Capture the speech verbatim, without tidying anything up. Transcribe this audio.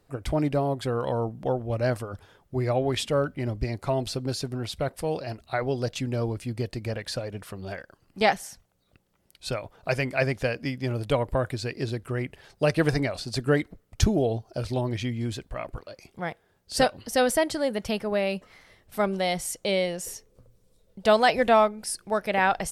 or twenty dogs or, or, or whatever, we always start, you know, being calm, submissive, and respectful. And I will let you know if you get to get excited from there. Yes. So I think, I think that, you know, the dog park is a, is a great, like everything else, it's a great tool as long as you use it properly. Right. So, so, so essentially the takeaway from this is don't let your dogs work it out.